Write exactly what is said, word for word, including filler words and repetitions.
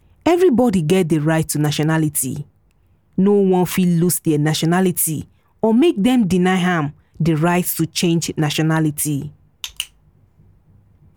Everybody get the right to nationality. No one fit lose their nationality or make them deny am the right to change nationality.